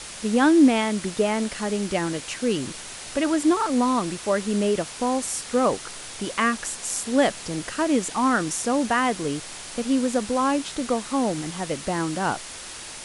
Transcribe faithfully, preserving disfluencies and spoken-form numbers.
The young man began cutting down a tree, but it was not long before he made a false stroke. The axe slipped and cut his arm so badly that he was obliged to go home and have it bound up.